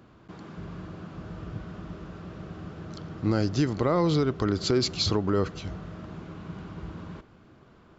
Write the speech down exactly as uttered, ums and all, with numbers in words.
найди в браузере полицейский с рублевки